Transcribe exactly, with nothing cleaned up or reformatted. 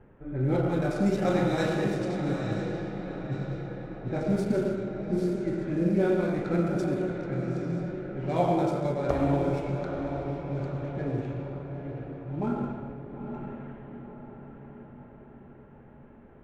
Dann hört man, dass nicht alle gleichmäßig zuhören. Das müssen wir, müssen wir trainieren, weil wir können das nicht. Wir brauchen das aber bei den Mauerstücken. Ständig. Mann.